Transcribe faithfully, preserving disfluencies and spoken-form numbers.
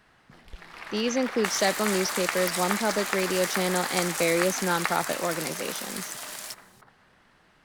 These include several newspapers, one public radio channel, and various non-profit organizations.